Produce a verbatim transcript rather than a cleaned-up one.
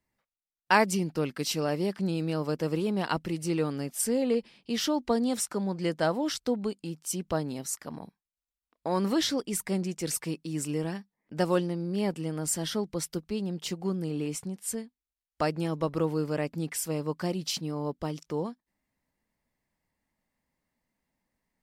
Один только человек не имел в это время определенной цели и шел по Невскому для того, чтобы идти по Невскому. Он вышел из кондитерской Излера, довольно медленно сошел по ступеням чугунной лестницы, поднял бобровый воротник своего коричневого пальто,